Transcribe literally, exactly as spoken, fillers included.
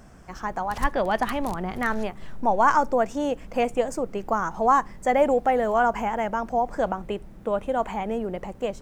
นะคะแต่ว่าถ้าเกิดว่าจะให้หมอแนะนำเนี่ยหมอว่าเอาตัวที่เทสเยอะสุดดีกว่าเพราะว่าจะได้รู้ไปเลยว่าเราแพ้อะไรบ้างเพราะว่าเผื่อบางติดตัวที่เราแพ้เนี่ยอยู่ในแพ็กเกจ